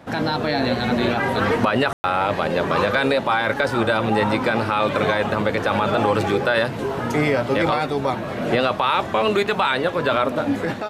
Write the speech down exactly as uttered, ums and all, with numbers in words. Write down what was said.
Karena apa yang akan dilakukan? Banyak lah, banyak banyak kan Pak R K sudah menjanjikan hal terkait sampai kecamatan dua ratus juta ya. Iya, tuh ya, gimana tuh Bang? Ya nggak apa-apa, duitnya banyak kok Jakarta.